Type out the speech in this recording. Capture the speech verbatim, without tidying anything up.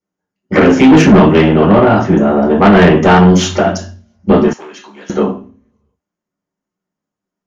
Recibe su nombre en honor a la ciudad alemana de Darmstadt, donde fue descubierto.